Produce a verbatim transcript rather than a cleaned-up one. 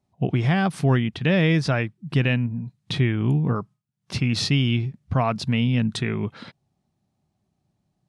What we have for you today is I get into, or T C prods me into